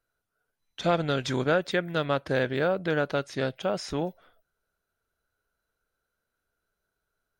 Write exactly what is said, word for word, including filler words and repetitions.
Czarna dziura, ciemna materia, dylatacja czasu.